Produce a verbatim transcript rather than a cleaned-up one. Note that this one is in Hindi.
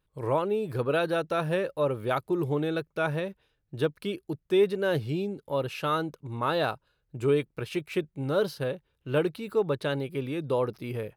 रॉनी घबरा जाता है और व्याकुल होने लगता है, जबकि उत्तेजनाहीन और शांत माया, जो एक प्रशिक्षित नर्स है, लड़की को बचाने के लिए दौड़ती है।